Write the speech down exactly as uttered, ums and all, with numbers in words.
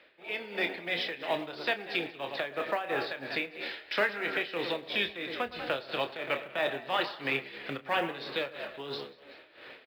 In the Commission on the seventeenth of October, Friday the seventeenth, Treasury officials on Tuesday the twenty-first of October prepared advice for me, and the Prime Minister was